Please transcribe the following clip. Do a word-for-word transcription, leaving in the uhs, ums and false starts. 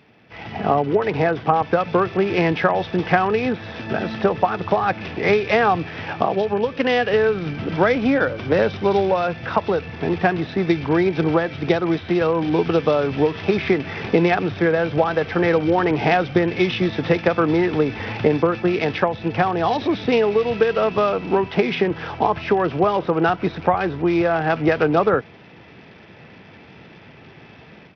A warning has popped up, Berkeley and Charleston counties. That's till five o'clock a m Uh, what we're looking at is right here, this little uh, couplet. Anytime you see the greens and reds together, we see a little bit of a rotation in the atmosphere. That is why that tornado warning has been issued, so take cover immediately in Berkeley and Charleston County. Also seeing a little bit of a rotation offshore as well, so would not be surprised if we uh, have yet another